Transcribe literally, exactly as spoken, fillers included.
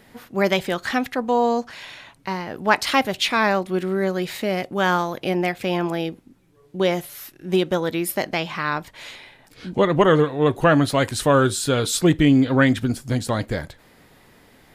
where they feel comfortable, uh, what type of child would really fit well in their family with the abilities that they have. What, what are the requirements like as far as uh, sleeping arrangements and things like that?